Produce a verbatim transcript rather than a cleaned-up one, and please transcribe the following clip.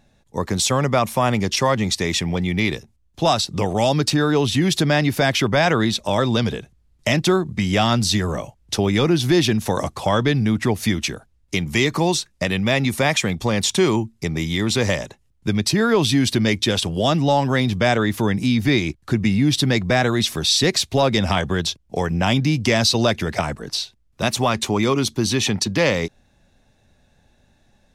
or concern about finding a charging station when you need it. Plus, the raw materials used to manufacture batteries are limited. Enter Beyond Zero, Toyota's vision for a carbon-neutral future. In vehicles and in manufacturing plants, too, in the years ahead. The materials used to make just one long-range battery for an E V could be used to make batteries for six plug-in hybrids or ninety gas-electric hybrids. That's why Toyota's position today